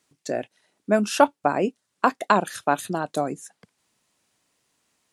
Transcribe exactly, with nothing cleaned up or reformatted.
mewn siopau ac archfarchnadoedd.